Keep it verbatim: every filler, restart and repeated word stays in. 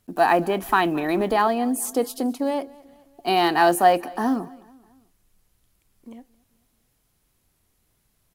but I did find Mary medallions stitched into it. And I was like, oh. Yep.